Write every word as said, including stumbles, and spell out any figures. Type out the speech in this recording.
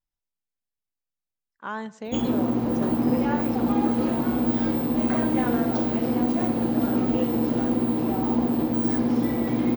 Ah, ¿en serio? No sabía. 그래가지고